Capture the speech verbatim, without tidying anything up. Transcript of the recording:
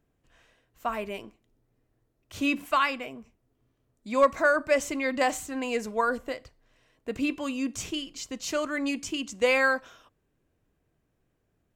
fighting. Keep fighting. Your purpose and your destiny is worth it. The people you teach, the children you teach, they're